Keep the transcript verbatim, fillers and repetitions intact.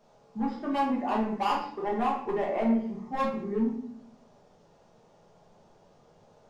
Musste man mit einem Gasbrenner oder Ähnlichem vorglühen?